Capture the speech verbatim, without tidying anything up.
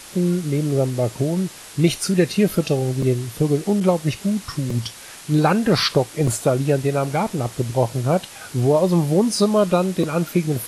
neben unserem Balkon nicht zu der Tierfütterung, die den Vögeln unglaublich gut tut, einen Landestock installieren, den er im Garten abgebrochen hat, wo er aus dem Wohnzimmer dann den anfliegenden